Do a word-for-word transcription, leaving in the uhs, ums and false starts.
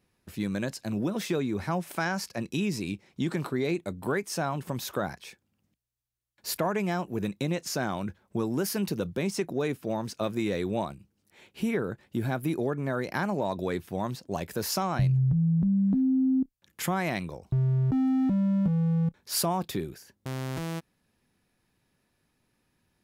a few minutes and we'll show you how fast and easy you can create a great sound from scratch. Starting out with an init sound, we'll listen to the basic waveforms of the A one. Here you have the ordinary analog waveforms like the sine, triangle, sawtooth,